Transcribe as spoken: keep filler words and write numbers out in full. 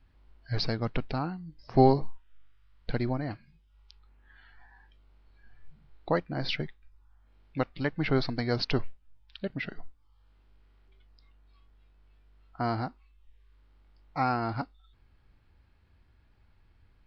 As I got the time, four thirty-one A M Quite nice trick, but let me show you something else too. Let me show you. Uh-huh. Uh-huh.